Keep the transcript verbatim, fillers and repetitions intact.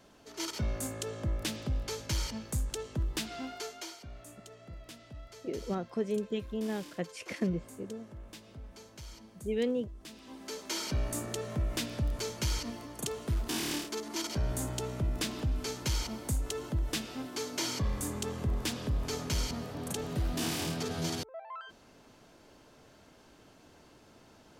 いう、まあ、個人的な価値観ですけど、自分に